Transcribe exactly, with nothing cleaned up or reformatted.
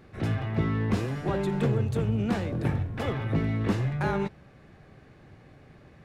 What you doing tonight?